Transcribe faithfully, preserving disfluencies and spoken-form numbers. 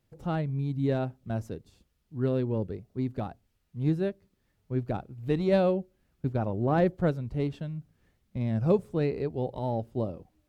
multimedia message. Really will be. We've got music, we've got video, we've got a live presentation, and hopefully it will all flow.